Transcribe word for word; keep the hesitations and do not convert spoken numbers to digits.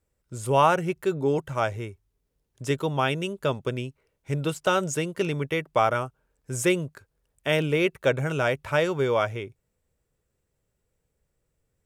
ज़्वार हिकु ॻोठु आहे जेको mining company Hindustan zinc limited पारां ज़िन्क ऐं लेड कढणु लाइ ठाहियो वियो आहे।